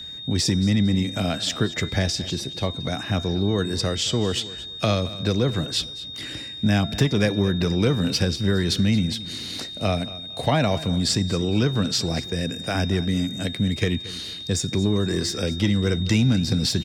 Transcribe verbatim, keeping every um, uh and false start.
We see many, many uh, scripture passages that talk about how the Lord is our source of deliverance. Now, particularly that word deliverance has various meanings. Uh, quite often when you see deliverance like that, the idea being uh, communicated is that the Lord is uh, getting rid of demons in a situation.